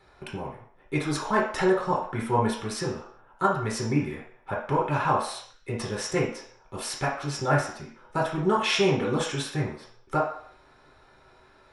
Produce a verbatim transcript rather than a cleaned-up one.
Good morning. It was quite ten o'clock before Miss Priscilla and Miss Amelia had brought the house into the state of speckless nicety that would not shame the lustrous things that